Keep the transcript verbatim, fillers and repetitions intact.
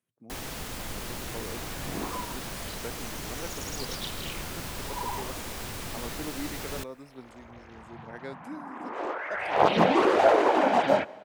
تموت عملت له بإيدي كده اللي هو دوس بنزين بنزين راح جاي